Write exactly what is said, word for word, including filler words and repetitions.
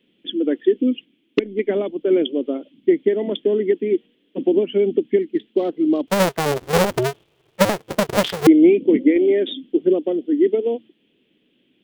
μεταξύ τους, παίρνει και καλά αποτελέσματα. Και χαιρόμαστε όλοι γιατί το ποδόσφαιρο είναι το πιο ελκυστικό άθλημα. Κοινοί, οικογένειες που θέλουν να πάνε στο γήπεδο.